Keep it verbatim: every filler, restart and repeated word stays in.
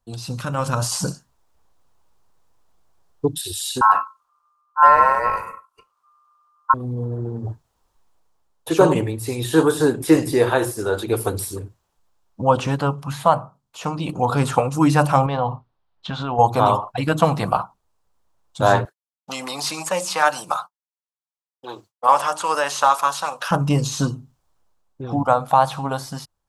明星看到他死，不只是，嗯，这个女兄，明星是不是间接害死了这个粉丝我觉得不算。兄弟，我可以重复一下汤面哦，就是我跟你划啊？一个重点吧，就是来，女明星在家里嘛，嗯然后她坐在沙发上看电视，突嗯然发出了思